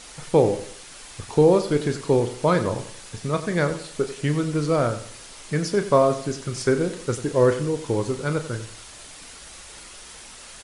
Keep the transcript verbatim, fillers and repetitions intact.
four. A cause which is called final is nothing else but human desire, insofar as it is considered as the original cause of anything.